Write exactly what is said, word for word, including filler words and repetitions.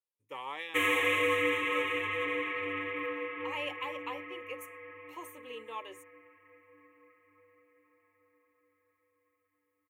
Diane. I, I I think it's possibly not as